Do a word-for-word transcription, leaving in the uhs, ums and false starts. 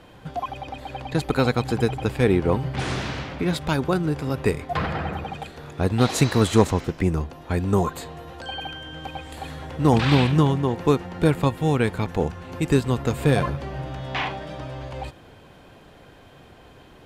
Just because I got the debt of the ferry wrong, we just buy one little a day. I do not think it was your fault, Peppino. I know it. No, no, no, no, per, per favore, capo. It is not fair.